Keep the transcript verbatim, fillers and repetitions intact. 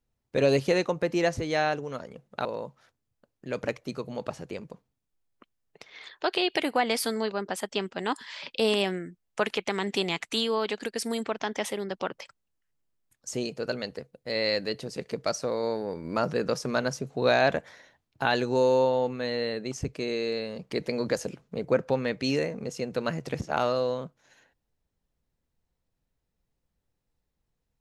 Pero dejé de competir hace ya algunos años. Hago- lo practico como pasatiempo. Ok, pero igual es un muy buen pasatiempo, ¿no? Em, porque te mantiene activo. Yo creo que es muy importante hacer un deporte. Sí, totalmente. Eh, de hecho, si es que paso más de dos semanas sin jugar, algo me dice que, que tengo que hacerlo. Mi cuerpo me pide, me siento más estresado.